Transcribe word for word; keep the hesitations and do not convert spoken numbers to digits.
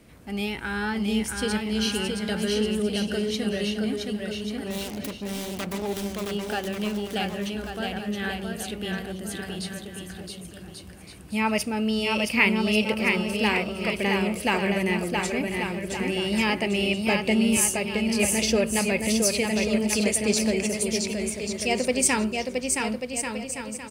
અને આ લીવ્સ છે જેને શેડ ડબલ લોડિંગ કર્યું છે બ્રશ કર્યું છે કલરને બ્લેન્ડરને કલરને આ લીવ્સ रिपेंट करते यहाँ वचમાં મી એક હેન્ડમેડ કપડાનું ફ્લાવર બનાવેલું છે અને यहाँ તમે બટન્સ બટન જે આપણા શર્ટના બટન્સ છે તમે મૂકીને સ્ટિચ કરી શકો છો યા તો પછી સાઉન્ડ યા તો પછી સાઉન્ડ પછી સાઉન્ડ